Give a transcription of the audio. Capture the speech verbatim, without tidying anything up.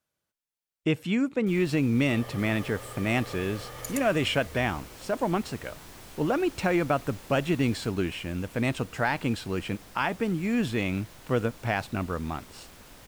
If you've been using Mint to manage your finances, you know they shut down several months ago. Well, let me tell you about the budgeting solution, the financial tracking solution I've been using for the past number of months.